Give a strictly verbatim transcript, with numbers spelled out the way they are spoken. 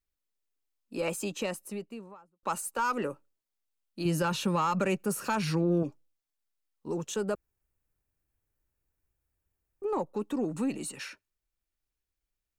Я сейчас цветы в вазу поставлю и за шваброй-то схожу. Лучше до... но к утру вылезешь.